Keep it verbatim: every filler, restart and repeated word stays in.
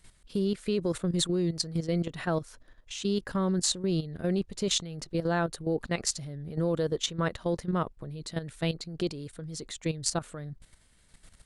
he feeble from his wounds and his injured health, she calm and serene, only petitioning to be allowed to walk next to him in order that she might hold him up when he turned faint and giddy from his extreme suffering.